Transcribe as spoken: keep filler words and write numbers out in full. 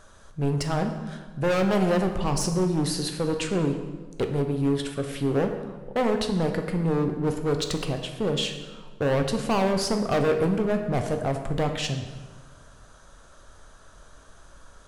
Meantime, there are many other possible uses for the tree. It may be used for fuel, or to make a canoe with which to catch fish, or to follow some other indirect method of production.